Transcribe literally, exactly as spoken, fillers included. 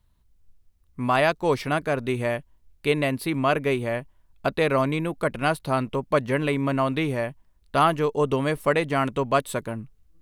ਮਾਇਆ ਘੋਸ਼ਣਾ ਕਰਦੀ ਹੈ ਕਿ ਨੈਂਸੀ ਮਰ ਗਈ ਹੈ ਅਤੇ ਰੌਨੀ ਨੂੰ ਘਟਨਾ ਸਥਾਨ ਤੋਂ ਭੱਜਣ ਲਈ ਮਨਾਉਂਦੀ ਹੈ ਤਾਂ ਜੋ ਉਹ ਦੋਵੇਂ ਫੜੇ ਜਾਣ ਤੋਂ ਬਚ ਸਕਣ।